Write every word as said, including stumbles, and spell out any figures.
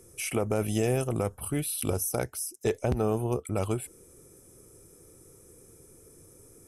La Bavière, la Prusse, la Saxe et Hanovre la refusent.